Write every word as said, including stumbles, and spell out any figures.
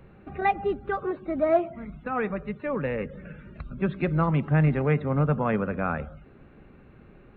I collected tuppence today. I'm sorry, but you're too late. I've just given all my pennies away to another boy with a guy.